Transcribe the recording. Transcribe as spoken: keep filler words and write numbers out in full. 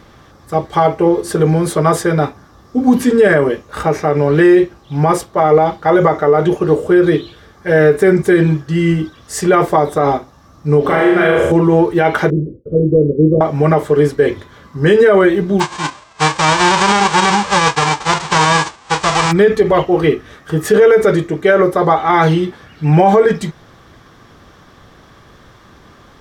tsa phato selemong sona sena o butsinyewe kgahlano le masepala ka lebaka la dikgwedikgwedi eh tse ntseng di silafatsa noka ena e kgolo ya Caledon River mona Fouriersburg. Menyewe e butsi nnete ba hore re tshireletsa ditokelo tsa baahi mmoho le